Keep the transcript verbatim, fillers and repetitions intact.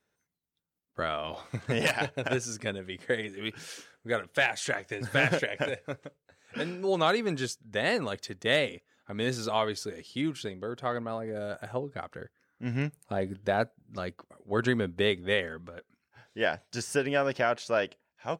Bro, yeah, this is going to be crazy. We, we got to fast track this, fast track this. And, well, not even just then, like today. I mean, this is obviously a huge thing, but we're talking about like a, a helicopter. Mm-hmm. Like that, like we're dreaming big there, but. Yeah, just sitting on the couch like, how